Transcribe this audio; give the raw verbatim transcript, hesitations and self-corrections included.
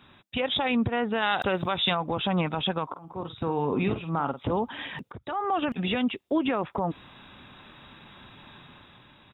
Pierwsza impreza to jest właśnie ogłoszenie waszego konkursu już w marcu. Kto może wziąć udział w konkursie?